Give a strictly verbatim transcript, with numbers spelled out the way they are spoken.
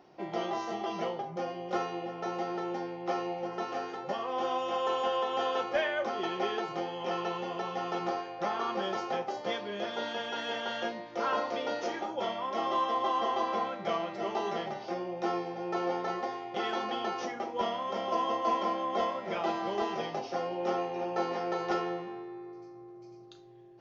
we'll see no more. But there is one promise that's given. I'll meet you on God's golden shore. He'll meet you on God's golden shore.